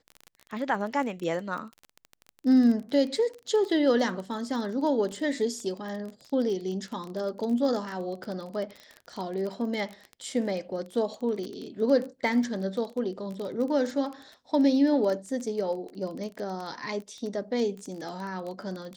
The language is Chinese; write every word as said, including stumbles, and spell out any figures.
还是打算干点别的呢？嗯，对，这这就有两个方向。如果我确实喜欢护理临床的工作的话，我可能会考虑后面去美国做护理。如果单纯的做护理工作，如果说后面因为我自己有有那个 I T 的背景的话，我可能